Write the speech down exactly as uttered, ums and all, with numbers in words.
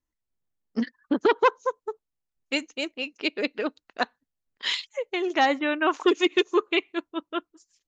¿Qué tiene que ver un ga el gallo no pone huevos?